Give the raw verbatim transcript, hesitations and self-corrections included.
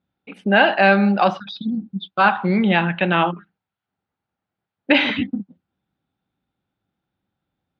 ne? Ähm, aus verschiedensten Sprachen, ja, genau.